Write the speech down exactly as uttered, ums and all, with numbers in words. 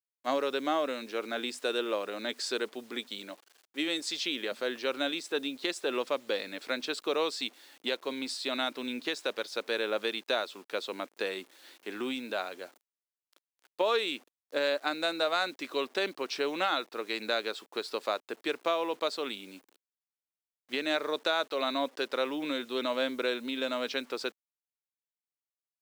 Mauro De Mauro è un giornalista dell'Ora, è un ex repubblichino. Vive in Sicilia, fa il giornalista d'inchiesta e lo fa bene. Francesco Rosi gli ha commissionato un'inchiesta per sapere la verità sul caso Mattei e lui indaga. Poi, eh, andando avanti col tempo, c'è un altro che indaga su questo fatto, è Pierpaolo Pasolini. Viene arrotato la notte tra l'uno e il due novembre del millenovecentosettanta